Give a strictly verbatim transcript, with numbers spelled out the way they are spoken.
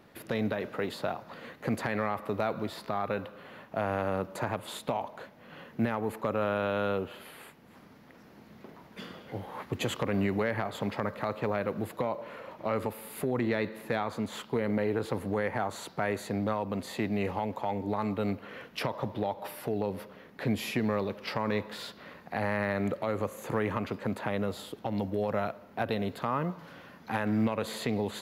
fifteen day pre-sale. Container after that, we started uh, to have stock. Now we've got a, oh, we've just got a new warehouse. I'm trying to calculate it. We've got over forty-eight thousand square metres of warehouse space in Melbourne, Sydney, Hong Kong, London, chock-a-block full of consumer electronics, and over three hundred containers on the water at any time, and not a single